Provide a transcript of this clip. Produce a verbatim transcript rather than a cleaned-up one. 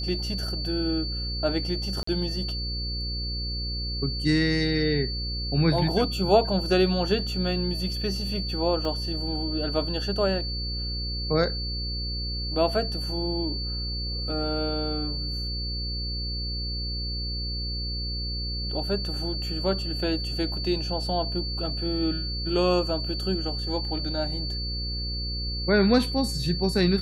les titres de, avec les titres de musique. Ok. Bon, moi, en gros, tu vois, quand vous allez manger, tu mets une musique spécifique, tu vois, genre si vous, elle va venir chez toi, Yak. Ouais. Bah en fait, vous, euh... en fait, vous, tu vois, tu le fais, tu fais écouter une chanson un peu, un peu love, un peu truc, genre tu vois, pour lui donner un hint. Ouais, moi je pense, j'ai pensé à une autre